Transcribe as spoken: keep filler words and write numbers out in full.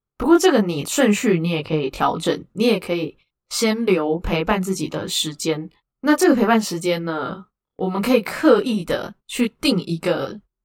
不过这个你顺序你也可以调整，你也可以先留陪伴自己的时间。那这个陪伴时间呢，我们可以刻意的去定一个